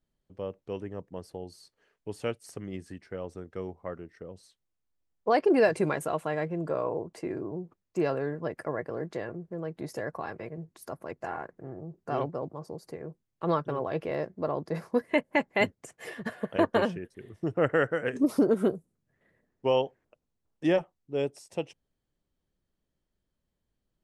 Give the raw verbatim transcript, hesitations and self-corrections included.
about building up muscles. We'll start some easy trails and go harder trails. Well, I can do that too myself. Like I can go to the other, like a regular gym and like do stair climbing and stuff like that. And that'll yeah. build muscles too. I'm not gonna yeah. like it, but I'll do it. I appreciate you. All right. Well, yeah, let's touch